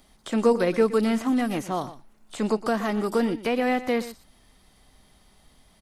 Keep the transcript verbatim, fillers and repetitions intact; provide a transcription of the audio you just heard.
중국 외교부는 성명에서 중국과 한국은 때려야 뗄 수